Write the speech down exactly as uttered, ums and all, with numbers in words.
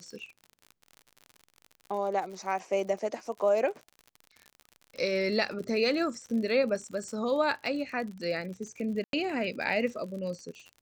مصر. اه لا مش عارفة ده فاتح في القاهرة. إيه لا بتهيالي هو في اسكندرية بس بس هو أي حد يعني في اسكندرية هيبقى عارف أبو ناصر.